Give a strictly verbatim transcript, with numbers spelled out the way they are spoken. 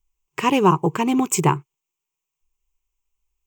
彼はお金持ちだ。